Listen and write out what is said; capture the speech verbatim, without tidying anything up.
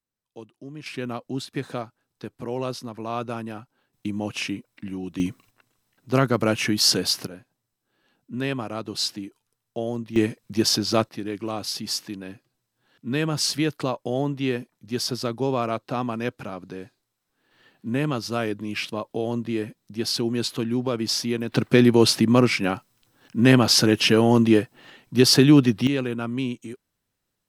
od umišljena uspjeha te prolazna vladanja i moći ljudi. Draga braćo i sestre, nema radosti ondje gdje se zatire glas istine. Nema svjetla ondje gdje se zagovara tama nepravde. Nema zajedništva ondje gdje se umjesto ljubavi sije netrpeljivost i mržnja. Nema sreće ondje gdje se ljudi dijele na mi i